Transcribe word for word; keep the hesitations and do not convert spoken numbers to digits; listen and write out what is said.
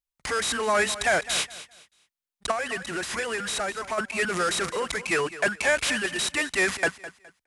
Personalized touch. Dive into the thrill inside the Punk universe of Ultrakill and capture the distinctive and